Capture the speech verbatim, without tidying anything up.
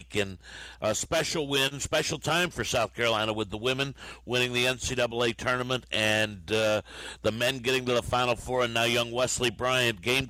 And a special win, special time for South Carolina with the women winning the N C double A tournament and uh, the men getting to the Final Four, and now young Wesley Bryant game